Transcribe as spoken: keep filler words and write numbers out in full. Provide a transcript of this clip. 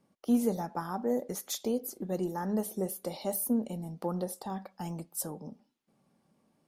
Gisela Babel ist stets über die Landesliste Hessen in den Bundestag eingezogen.